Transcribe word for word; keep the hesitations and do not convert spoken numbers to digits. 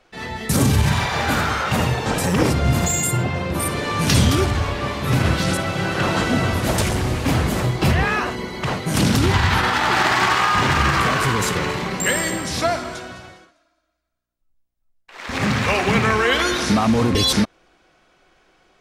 Game set! The winner is...